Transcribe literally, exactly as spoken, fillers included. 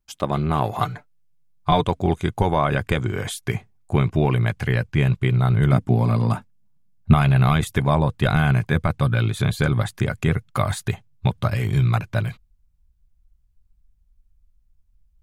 kiinnostavan nauhan. Auto kulki kovaa ja kevyesti, kuin puoli metriä tienpinnan yläpuolella. Nainen aisti valot ja äänet epätodellisen selvästi ja kirkkaasti, mutta ei ymmärtänyt.